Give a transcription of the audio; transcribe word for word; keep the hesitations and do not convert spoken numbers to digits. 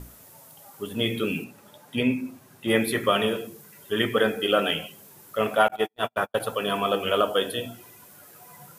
उजनीतून तीन T M C पाणी रेलीपर्यंत दिला नाही, कारण कारखान्यातून आपल्या हक्काचं पाणी आम्हाला मिळायला पाहिजे.